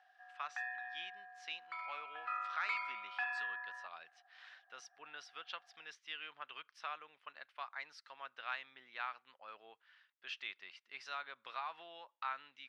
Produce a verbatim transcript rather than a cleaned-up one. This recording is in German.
fast jeden zehnten Euro freiwillig zurückgezahlt. Das Bundeswirtschaftsministerium hat Rückzahlungen von etwa eins Komma drei Milliarden Euro bestätigt. Ich sage Bravo an die